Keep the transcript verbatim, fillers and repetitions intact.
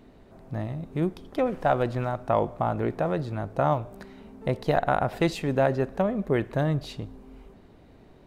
né? E o que é a oitava de Natal, padre? A oitava de Natal é que a, a festividade é tão importante